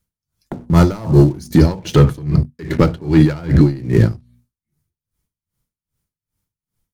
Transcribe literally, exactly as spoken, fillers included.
Malabo ist die Hauptstadt von Äquatorialguinea.